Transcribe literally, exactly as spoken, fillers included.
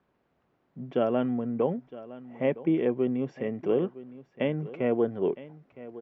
Jalan Mendong, Happy Avenue Central, and Cavan Road.